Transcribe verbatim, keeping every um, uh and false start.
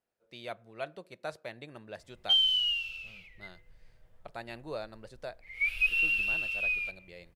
tiap bulan tuh kita spending enam belas juta. Hmm. Nah, pertanyaan gue enam belas juta itu gimana cara kita ngebiayain?